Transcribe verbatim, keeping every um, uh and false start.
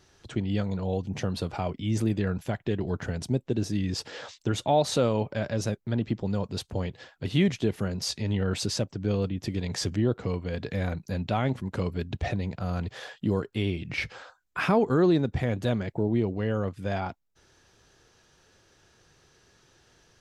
between the young and old in terms of how easily they're infected or transmit the disease. There's also, as many people know at this point, a huge difference in your susceptibility to getting severe COVID and, and dying from COVID depending on your age. How early in the pandemic were we aware of that?